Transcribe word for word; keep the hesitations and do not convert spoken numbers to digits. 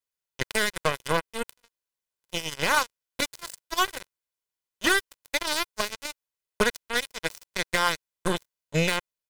You're hearing about drug use? Yeah, it's just funny. You're an idiot lady, but it's crazy to see a guy who's never